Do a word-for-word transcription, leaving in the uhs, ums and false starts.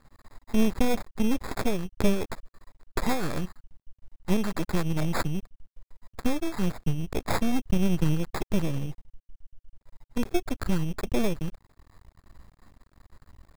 E Z E K K K and determination. Previously exceeded the invaded today. Is it declined ability?